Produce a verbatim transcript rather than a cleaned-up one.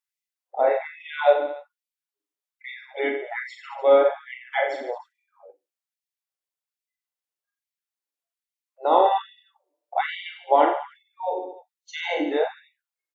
ideal is x number and x was zero. Now I want to change